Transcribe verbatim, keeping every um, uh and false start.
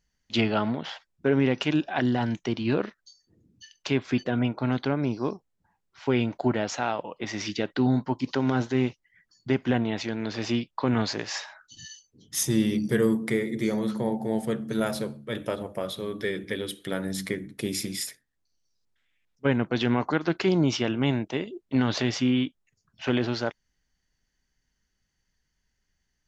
Llegamos, pero mira que el, al anterior, que fui también con otro amigo, fue en Curazao. Ese sí ya tuvo un poquito más de, de planeación, no sé si conoces. Sí, pero que, digamos, ¿cómo, cómo fue el plazo, el paso a paso de, de los planes que, que hiciste? Bueno, pues yo me acuerdo que inicialmente, no sé si sueles usar